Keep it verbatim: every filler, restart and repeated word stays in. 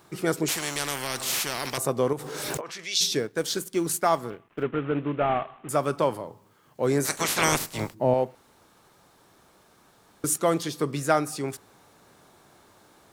Natychmiast musimy mianować ambasadorów. Oczywiście te wszystkie ustawy, które prezydent Duda zawetował, o języku śląskim, o skończyć to Bizancjum.